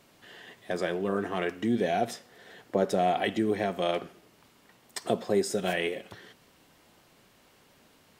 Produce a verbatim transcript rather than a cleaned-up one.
as I learn how to do that. But uh, I do have a, a place that I